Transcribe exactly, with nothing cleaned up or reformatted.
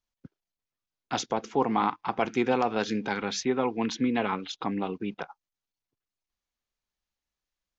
Es pot formar a partir de la desintegració d'alguns minerals com l'albita.